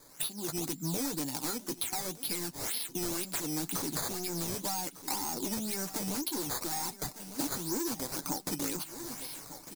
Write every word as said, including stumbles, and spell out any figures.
Seniors need it more than ever. The child care wards and, like you said, the senior need, but uh, when you're financially strapped, that's really difficult to do.